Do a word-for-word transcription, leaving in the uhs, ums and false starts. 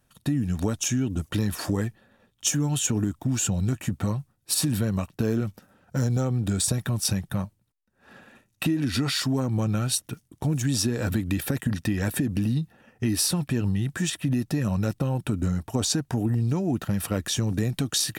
une voiture de plein fouet, tuant sur le coup son occupant, Sylvain Martel, un homme de cinquante-cinq ans. Qu'il Joshua Monast conduisait avec des facultés affaiblies et sans permis puisqu'il était en attente d'un procès pour une autre infraction d'intoxication